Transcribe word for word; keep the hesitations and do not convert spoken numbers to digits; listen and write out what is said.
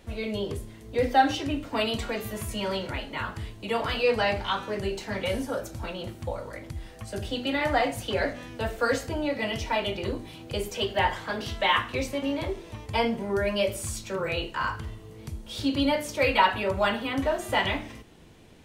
your knees. Your thumb should be pointing towards the ceiling right now. You don't want your leg awkwardly turned in so it's pointing forward. So keeping our legs here, the first thing you're gonna try to do is take that hunched back you're sitting in and bring it straight up. Keeping it straight up, your one hand goes center,